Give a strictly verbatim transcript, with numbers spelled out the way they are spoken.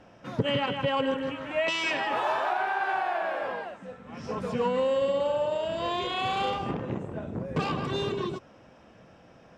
Prêt à faire le triplé. Attention.